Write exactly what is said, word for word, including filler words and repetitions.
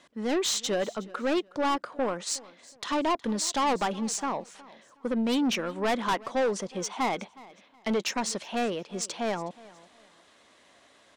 there stood a great black horse, tied up in a stall by himself, with a manger of red-hot coals at his head, and a truss of hay at his tail.